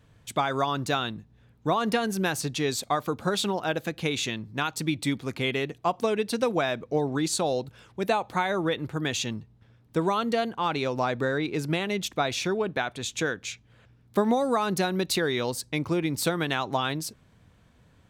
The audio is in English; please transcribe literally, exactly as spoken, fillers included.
By Ron Dunn. Ron Dunn's messages are for personal edification, not to be duplicated, uploaded to the web, or resold without prior written permission. The Ron Dunn audio library is managed by Sherwood Baptist Church. For more Ron Dunn materials, including sermon outlines,